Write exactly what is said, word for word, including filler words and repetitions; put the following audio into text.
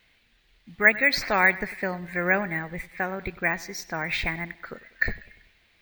Breger starred the film "Verona" with fellow Degrassi star Shannon Kook.